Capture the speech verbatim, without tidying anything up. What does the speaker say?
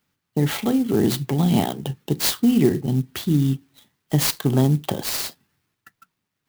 Their flavor is bland, but sweeter than P. esculentus.